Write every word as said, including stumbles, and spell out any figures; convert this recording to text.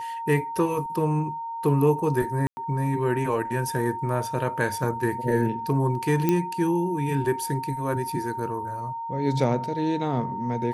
एक तो तुम तुम लोगों को देखने इतनी बड़ी ऑडियंस है, इतना सारा पैसा देके वही तुम उनके लिए क्यों ये लिप सिंकिंग वाली चीजें करोगे? हाँ। वही ज्यादातर ये ना, मैं